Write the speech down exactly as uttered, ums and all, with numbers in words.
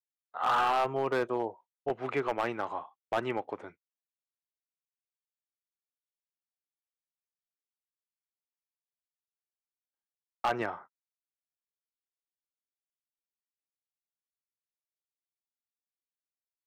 아무래도 어 무게가 많이 나가. 많이 먹거든. 아니야.